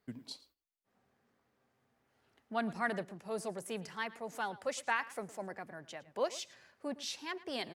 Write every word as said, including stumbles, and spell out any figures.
students. One part of the proposal received high-profile pushback from former Governor Jeb Bush, who championed